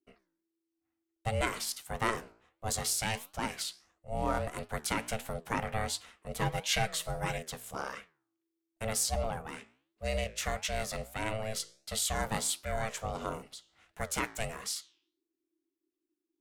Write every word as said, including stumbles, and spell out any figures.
The nest, for them, was a safe place, warm and protected from predators until the chicks were ready to fly. In a similar way, we need churches and families to serve as spiritual homes, protecting us